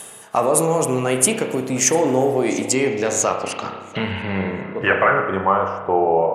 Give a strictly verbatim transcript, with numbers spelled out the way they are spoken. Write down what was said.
а возможно найти какую-то еще новую идею для запуска. Mm-hmm. Я правильно понимаю, что